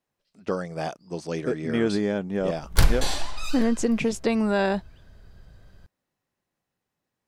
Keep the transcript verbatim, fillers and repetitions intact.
during that those later years. Near the end, yeah. Yeah. Yep. And it's interesting the